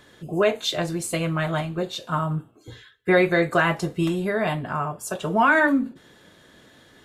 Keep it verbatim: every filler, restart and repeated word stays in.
Which, as we say in my language, um, very, very glad to be here, and uh, such a warm